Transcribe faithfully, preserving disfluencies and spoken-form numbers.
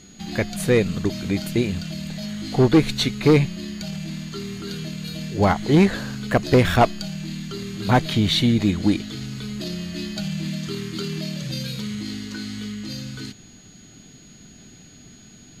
katzen rukritzi kubik chike wa'ih kapehab makishiriwi